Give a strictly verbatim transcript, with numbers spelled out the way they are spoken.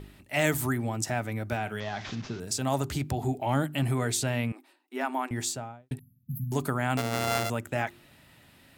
everyone's having a bad reaction to this. And all the people who aren't and who are saying, yeah, I'm on your side, look around and like that